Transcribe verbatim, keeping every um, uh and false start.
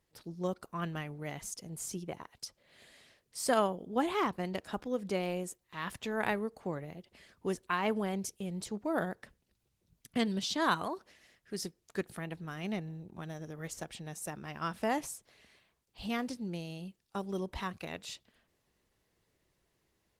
to look on my wrist and see that. So what happened a couple of days after I recorded was I went into work, and Michelle, who's a good friend of mine and one of the receptionists at my office, handed me a little package.